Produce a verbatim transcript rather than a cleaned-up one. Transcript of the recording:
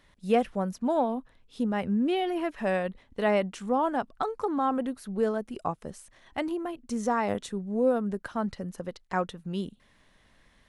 Yet once more he might merely have heard that I had drawn up Uncle Marmaduke's will at the office, and he might desire to worm the contents of it out of me.